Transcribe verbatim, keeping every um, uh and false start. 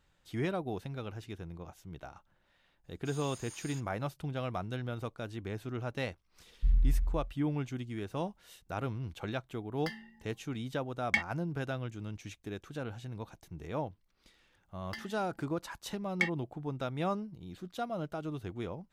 기회라고 생각을 하시게 되는 것 같습니다. 그래서 대출인 마이너스 통장을 만들면서까지 매수를 하되 리스크와 비용을 줄이기 위해서 나름 전략적으로 대출 이자보다 많은 배당을 주는 주식들에 투자를 하시는 것 같은데요. 어, 투자 그거 자체만으로 놓고 본다면 이 숫자만을 따져도 되고요.